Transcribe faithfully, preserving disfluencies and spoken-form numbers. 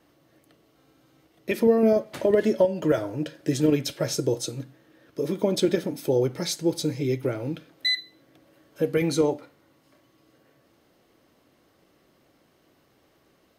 If we're already on ground, there's no need to press the button, but if we go into a different floor, we press the button here, ground, and it brings up